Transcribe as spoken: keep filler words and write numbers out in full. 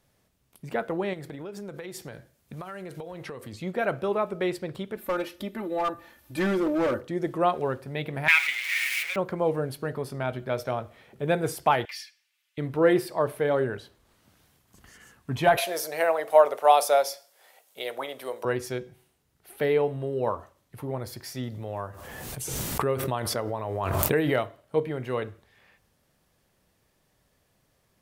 He's got the wings, but he lives in the basement, admiring his bowling trophies. You've got to build out the basement, keep it furnished, keep it warm, do the work, do the grunt work to make him happy. And then he'll come over and sprinkle some magic dust on. And then the spikes. Embrace our failures. Rejection is inherently part of the process, and we need to embrace it. Fail more if we want to succeed more. That's Growth Mindset one oh one. There you go. Hope you enjoyed.